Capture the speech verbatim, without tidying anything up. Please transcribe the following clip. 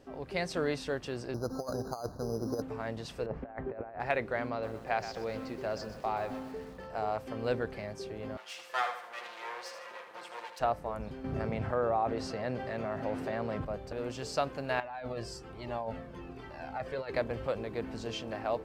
Well, cancer research is, is an important cause for me to get behind, just for the fact that I, I had a grandmother who passed away in two thousand five uh, from liver cancer, you know. She fought for many years. It was really tough on, I mean, her obviously and, and our whole family, but it was just something that I was, you know, I feel like I've been put in a good position to help.